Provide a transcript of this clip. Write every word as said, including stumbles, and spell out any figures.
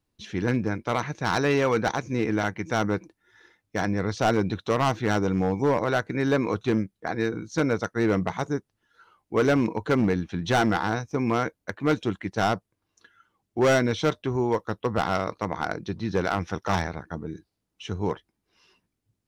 في لندن طرحتها علي ودعتني إلى كتابة يعني رسالة دكتوراه في هذا الموضوع، ولكني لم أتم، يعني سنة تقريبا بحثت ولم أكمل في الجامعة، ثم أكملت الكتاب ونشرته وقد طبع طبعة جديدة الآن في القاهرة قبل شهور.